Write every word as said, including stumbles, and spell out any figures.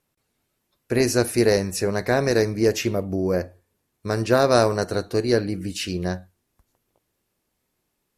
Presa a Firenze una camera in via Cimabue, mangiava a una trattoria lì vicina.